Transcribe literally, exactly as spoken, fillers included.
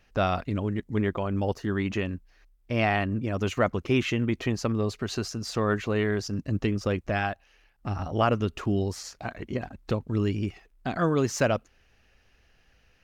the, you know, when you're, when you're going multi-region, and, you know, there's replication between some of those persistent storage layers and, and things like that. Uh, a lot of the tools, uh, yeah, don't really, aren't really set up